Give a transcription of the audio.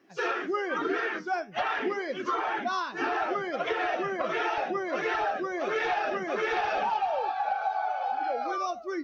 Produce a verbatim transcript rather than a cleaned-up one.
win, seven, win, nine, win, win, win, win, win. Win on three.